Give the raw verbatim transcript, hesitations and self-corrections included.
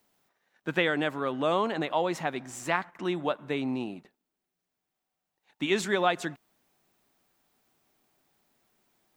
that they are never alone and they always have exactly what they need. The Israelites are